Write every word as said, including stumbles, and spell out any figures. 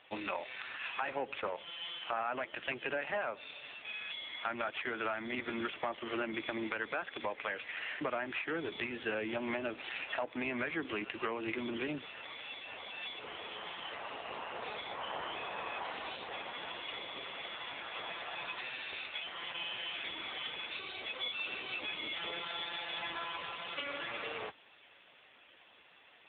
Oh, no. I hope so. Uh, I like to think that I have. I'm not sure that I'm even responsible for them becoming better basketball players, but I'm sure that these uh, young men have helped me immeasurably to grow as a human being.